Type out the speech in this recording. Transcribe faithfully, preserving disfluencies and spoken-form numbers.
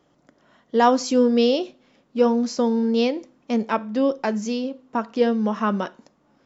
Lau Siew Mei Yeo Song Nian and Abdul Aziz Pakkeer Mohamed